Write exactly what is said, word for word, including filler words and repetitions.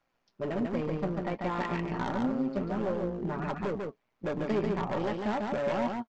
mình đóng tiền xong người ta cho ăn ở trong đó luôn mà không được đụng tiền nổi laptop nữa,